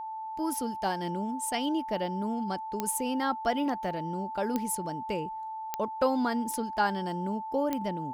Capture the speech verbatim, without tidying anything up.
ಟಿಪ್ಪು ಸುಲ್ತಾನನು ಸೈನಿಕರನ್ನು ಮತ್ತು ಸೇನಾ ಪರಿಣತರನ್ನು ಕಳುಹಿಸುವಂತೆ ಒಟ್ಟೋಮನ್ ಸುಲ್ತಾನನನ್ನು ಕೋರಿದನು.